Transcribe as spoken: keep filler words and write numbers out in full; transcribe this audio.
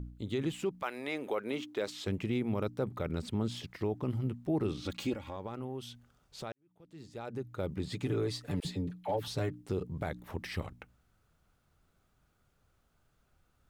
ییٚلہِ سُہ پننہِ گۄڈٕنِچ ٹیسٹ سنچری مرتب کرنس منٛز سٹروکن ہُنٛد پوٗرٕ ذخیرٕ ہاوان اوس، ساروٕے کھۄتہٕ زیادٕ قٲبلِ ذِکر ٲسۍ أمۍ سٕنٛدۍ آف سایڈ تہٕ بیک فُٹ شاٹ۔